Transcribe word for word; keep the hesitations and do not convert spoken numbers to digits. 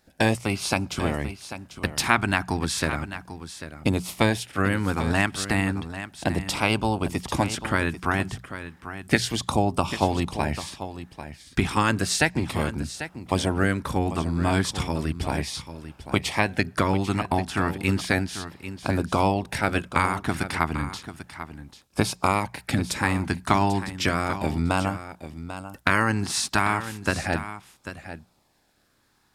earthly sanctuary, the tabernacle was set up. In its first room with a lampstand and the table with its consecrated bread, this was called the holy place. Behind the second curtain was a room called the most holy place, which had the golden altar of incense and the gold-covered ark of the covenant. This ark contained the gold jar of manna, Aaron's staff that had